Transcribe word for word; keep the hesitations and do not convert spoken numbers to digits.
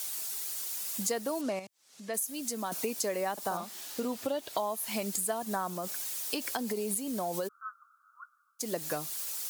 ਜਦੋਂ ਮੈਂ ਦਸਵੀਂ ਜਮਾਤੇ ਚੜ੍ਹਿਆ ਤਾਂ ਰੂਪਰਟ ਆਫ ਹੈਂਟਜ਼ਾਂ ਨਾਮਕ ਇੱਕ ਅੰਗਰੇਜ਼ੀ ਨਾਵਲ 'ਚ ਲੱਗਾ।